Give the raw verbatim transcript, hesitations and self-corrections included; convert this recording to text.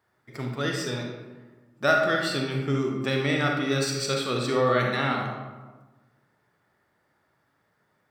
complacent, that person who they may not be as successful as you are right now,